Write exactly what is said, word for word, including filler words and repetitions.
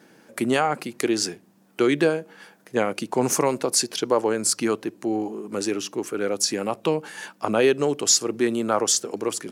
k nějaký krizi dojde, k nějaký konfrontaci třeba vojenského typu mezi Ruskou federací a NATO a najednou to svrbění naroste obrovským